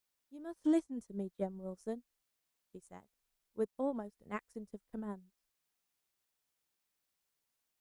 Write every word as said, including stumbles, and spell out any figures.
"You must listen to me, Jem Wilson," she said, with almost an accent of command.